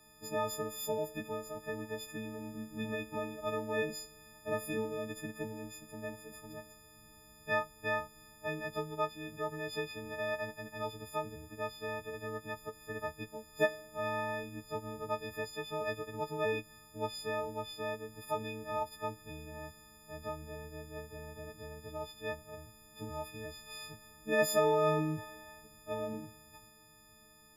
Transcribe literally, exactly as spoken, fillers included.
Yeah, so um, um